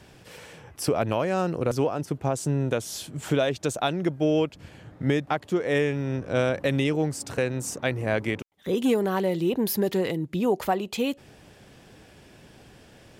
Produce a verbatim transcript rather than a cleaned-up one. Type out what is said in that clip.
zu erneuern oder so anzupassen, dass vielleicht das Angebot mit aktuellen äh, Ernährungstrends einhergeht. Regionale Lebensmittel in Bio-Qualität